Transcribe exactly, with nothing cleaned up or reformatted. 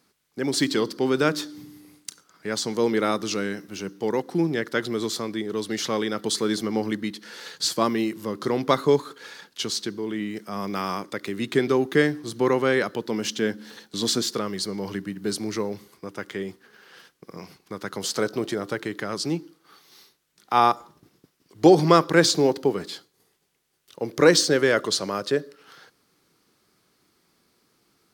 Nemusíte odpovedať. Ja som veľmi rád, že, že po roku, nejak tak sme zo Sandy rozmýšľali, naposledy sme mohli byť s vami v Krompachoch, čo ste boli na takej víkendovke zborovej a potom ešte so sestrami sme mohli byť bez mužov na, takej, na takom stretnutí, na takej kázni. A Boh má presnú odpoveď. On presne vie, ako sa máte.